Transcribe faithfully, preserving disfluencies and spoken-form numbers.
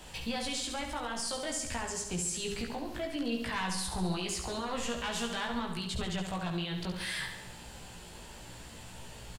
E a gente vai falar sobre esse caso específico e como prevenir casos como esse, como ajudar uma vítima de afogamento